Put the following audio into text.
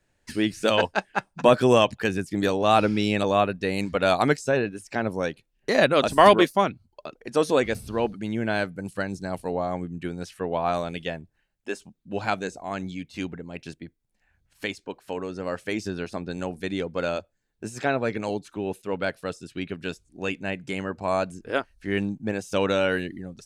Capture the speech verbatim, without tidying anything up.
this week. So buckle up because it's going to be a lot of me and a lot of Dane. But uh, I'm excited. It's kind of like. Yeah, no, tomorrow thro- will be fun. It's also like a throw. I mean, you and I have been friends now for a while, and we've been doing this for a while. And again, this we'll have this on YouTube, but it might just be Facebook photos of our faces or something, no video. But uh, this is kind of like an old school throwback for us this week of just late night gamer pods. Yeah. If you're in Minnesota or, you know, the